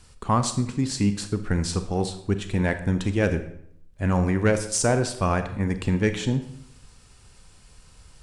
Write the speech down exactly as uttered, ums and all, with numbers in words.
constantly seeks the principles which connect them together, and only rests satisfied in the conviction